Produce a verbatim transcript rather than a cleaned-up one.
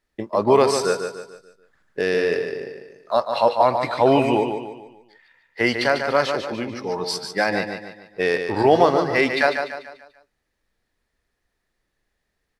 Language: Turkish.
agorası, e, ha, antik havuzu, heykeltıraş okuluymuş orası. Yani e, Roma'nın heykel